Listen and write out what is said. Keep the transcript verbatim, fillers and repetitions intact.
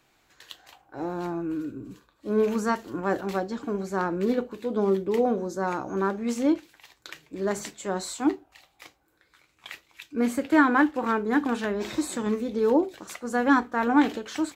Euh, on, vous a, on, va, on va dire qu'on vous a mis le couteau dans le dos, on, vous a, on a abusé de la situation. Mais c'était un mal pour un bien, comme j'avais écrit sur une vidéo, parce que vous avez un talent et quelque chose